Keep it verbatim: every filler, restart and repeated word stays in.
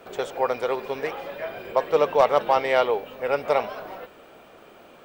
చేసుకోవడం జరుగుతుంది. భక్తులకు అన్నపానీయాలు నిరంతరం